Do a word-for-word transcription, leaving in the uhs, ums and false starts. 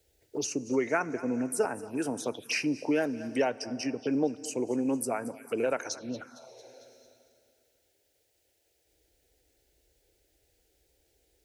o su due gambe con uno zaino. Io sono stato cinque anni in viaggio in giro per il mondo solo con uno zaino, quella era casa mia.